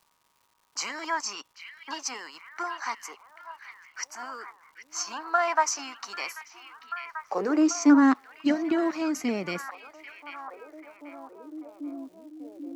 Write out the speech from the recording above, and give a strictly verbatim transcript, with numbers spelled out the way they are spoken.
じゅうよじにじゅういっぷん発普通新前橋行きです。この列車はよん両編成です。